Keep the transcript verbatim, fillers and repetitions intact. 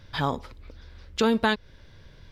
help. Joint bank